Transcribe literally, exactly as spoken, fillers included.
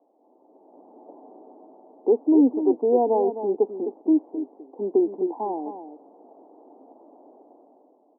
This means that the D N A from different species can be compared.